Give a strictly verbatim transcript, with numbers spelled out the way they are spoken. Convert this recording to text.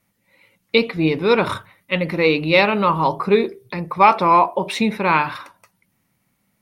Ik wie wurch en ik reagearre nochal krú en koartôf op syn fraach.